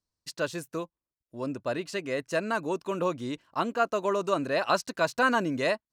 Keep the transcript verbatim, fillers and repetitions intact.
ಇಷ್ಟ್ ಅಶಿಸ್ತು! ಒಂದ್ ಪರೀಕ್ಷೆಗೆ ಚೆನ್ನಾಗ್ ಓದ್ಕೊಂಡ್ಹೋಗಿ ಅಂಕ ತಗೊಳೋದು ಅಂದ್ರೆ ಅಷ್ಟ್ ಕಷ್ಟನಾ ನಿಂಗೆ?!